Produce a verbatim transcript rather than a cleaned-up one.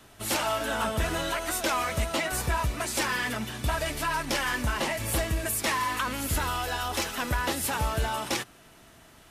I'm feeling like a star, you can't stop my shine. I'm loving cloud nine, my head's in the sky. I'm solo, I'm riding solo.